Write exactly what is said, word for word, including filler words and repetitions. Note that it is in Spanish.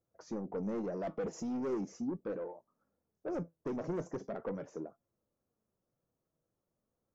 acción con ella, la persigue y sí, pero eh, te imaginas que es para comérsela.